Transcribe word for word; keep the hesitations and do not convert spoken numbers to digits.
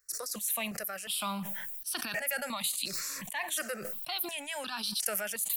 w sposób swoim towarzyszom sekretne wiadomości, tak żeby pewnie nie urazić towarzystwa